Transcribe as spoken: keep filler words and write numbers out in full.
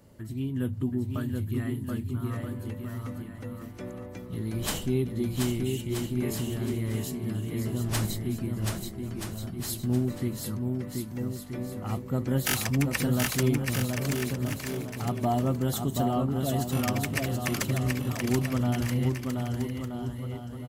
लड्डू गोपाल जी आए ये देखिए शेप देखिए एकदम मछली की तरह स्मूथ स्मूथ एकदम। आपका ब्रश स्मूथ चला चाहिए, आप बार बार ब्रश को चलाओ ब्रश को चलाओ देखिए हम रोड बना रहे हैं बना रहे हैं